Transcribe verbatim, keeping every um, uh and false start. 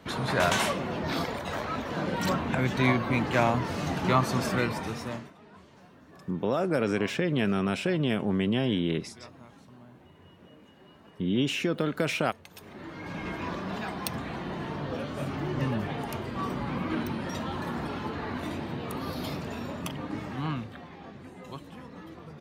Som så här. Här vet du julskinka, ganska svälstelse. Благо, разрешение на ношение у меня есть. Еще только шаг.